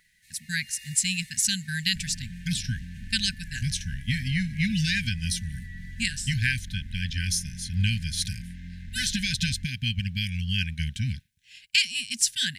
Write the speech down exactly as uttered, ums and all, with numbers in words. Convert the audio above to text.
It's bricks and seeing if it's sunburned interesting. That's true. Good luck with that. That's true. You you you live in this world. Yes. You have to digest this and know this stuff. Most of us just pop open a bottle of wine and go to it. it it's fun.